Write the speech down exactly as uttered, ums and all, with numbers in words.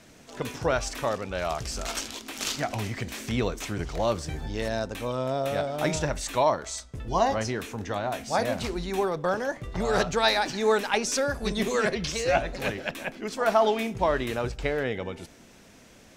compressed carbon dioxide. Yeah, oh, you can feel it through the gloves even. Yeah, the gloves. Yeah, I used to have scars. What? Right here from dry ice. Why yeah. did you, you were a burner? You uh, were a dry, you were an icer when you were a kid? Exactly. It was for a Halloween party and I was carrying a bunch of